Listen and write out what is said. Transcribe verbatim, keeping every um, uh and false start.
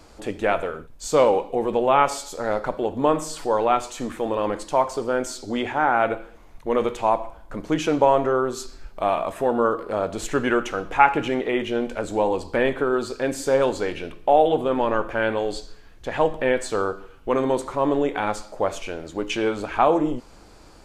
together. So over the last uh, couple of months, for our last two Filmonomics Talks events, we had one of the top completion bonders, uh, a former uh, distributor turned packaging agent, as well as bankers and sales agent, all of them on our panels to help answer one of the most commonly asked questions, which is how do you